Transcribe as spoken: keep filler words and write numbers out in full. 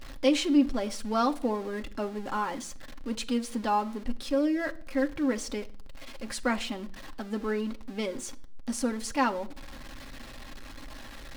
They should be placed well forward over the eyes, which gives the dog the peculiar characteristic expression of the breed, viz., a sort of scowl.